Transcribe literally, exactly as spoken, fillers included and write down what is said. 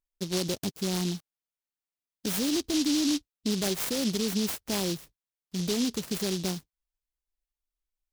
воды океана. Жили пингвины небольшой дружной стаей в домиках изо льда.